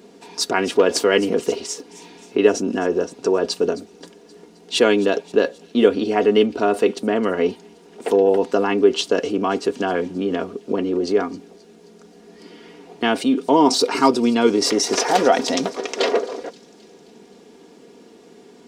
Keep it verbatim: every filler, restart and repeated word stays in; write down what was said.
Spanish words for any of these. He doesn't know the, the words for them. Showing that, that, you know, he had an imperfect memory for the language that he might have known, you know, when he was young. Now, if you ask, how do we know this is his handwriting?